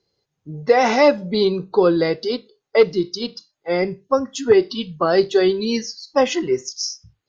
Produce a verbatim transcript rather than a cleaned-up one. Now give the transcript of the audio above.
They have been collated, edited, and punctuated by Chinese specialists.